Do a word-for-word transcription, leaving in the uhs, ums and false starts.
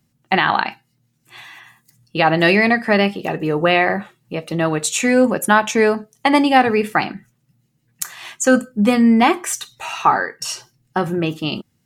an ally. You got to know your inner critic. You got to be aware. You have to know what's true, what's not true, and then you got to reframe. So the next part of making